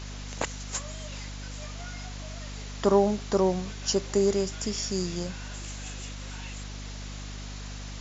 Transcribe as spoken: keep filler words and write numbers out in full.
трум трум четыре стихии